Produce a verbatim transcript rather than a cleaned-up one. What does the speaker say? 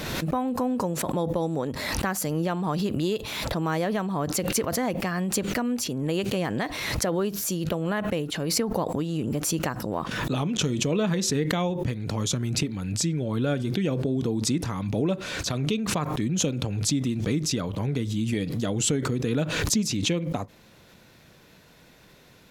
幫公共服務部門達成任何協議，同埋有任何直接或者係間接金錢利益嘅人呢，就會自動咧被取消國會議員嘅資格嘅。嗱，咁除咗咧喺社交平台上面貼文之外咧，亦都有報道指譚寶咧曾經發短信同致電俾自由黨嘅議員，遊說佢哋咧支持將達